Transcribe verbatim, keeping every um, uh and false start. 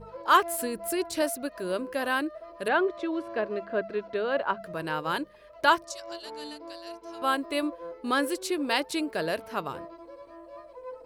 اَتھ سۭتۍ سۭتۍ چھَس بہٕ کٲم کران رنٛگ چوٗز کرنہٕ خٲطرٕ ٹٲر اکھ بناوان تَتھ چھِ الگ الگ کلر تھاوان تِم منٛزٕ چھِ میچنٛگ کلر تھاوان۔